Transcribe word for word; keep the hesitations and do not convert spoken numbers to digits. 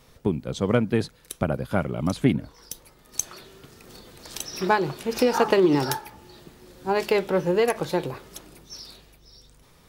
puntas sobrantes para dejarla más fina. Vale, esto ya está terminado. Ahora hay que proceder a coserla.